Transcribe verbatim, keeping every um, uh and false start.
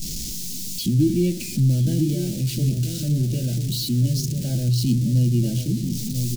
Txindurriek Madariaga osorik jan dutela sinestarazi nahi didazu?